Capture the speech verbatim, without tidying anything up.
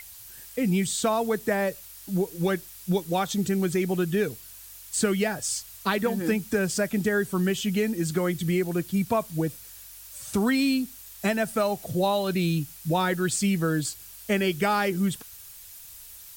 And you saw what that what what Washington was able to do. So, yes, I don't mm-hmm. think the secondary for Michigan is going to be able to keep up with three N F L quality wide receivers and a guy who's